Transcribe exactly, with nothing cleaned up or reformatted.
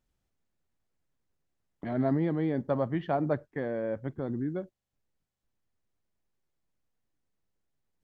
يعني انا مية مية. انت ما فيش عندك آه، فكره جديده؟